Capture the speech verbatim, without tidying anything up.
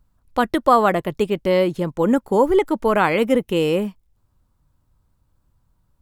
பட்டுப் பாவாடை கட்டிக்கிட்டு என் பொண்ணு கோவிலுக்கு போற அழகு இருக்கே.